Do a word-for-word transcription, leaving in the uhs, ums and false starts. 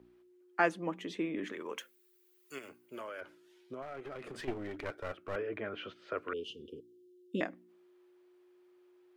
as much as he usually would. Mm, no, yeah. No, I, I can see where you get that, but again, it's just a separation. Yeah.